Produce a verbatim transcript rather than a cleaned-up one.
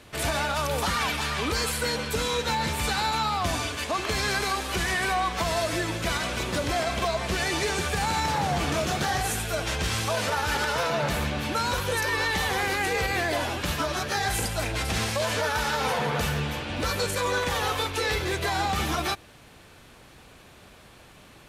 Listen to that sound. A little bit of all you got to never bring you down. You're the best around. Nothing. You're the best around. Nothing's gonna ever bring you down.